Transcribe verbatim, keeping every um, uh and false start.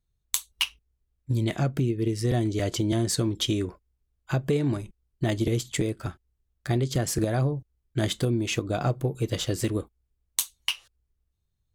Nyine apple ibiri z'erangi ya kinyaatsi omu kiibo. Apple emwe nagiraho ekicweka kandi ekyasigaraho nakita omu maisho ga apple etashazirweho.